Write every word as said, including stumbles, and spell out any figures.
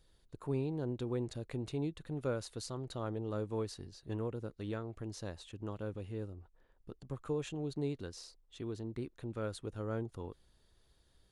The queen and De Winter continued to converse for some time in low voices, in order that the young princess should not overhear them, but the precaution was needless. She was in deep converse with her own thought.